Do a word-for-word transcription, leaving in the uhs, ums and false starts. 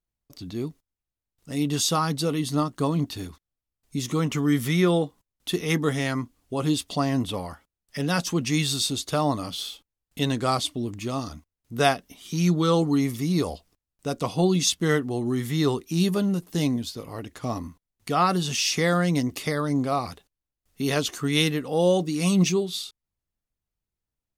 to do. And he decides that he's not going to. He's going to reveal to Abraham what his plans are. And that's what Jesus is telling us in the Gospel of John, that he will reveal, that the Holy Spirit will reveal even the things that are to come. God is a sharing and caring God. He has created all the angels.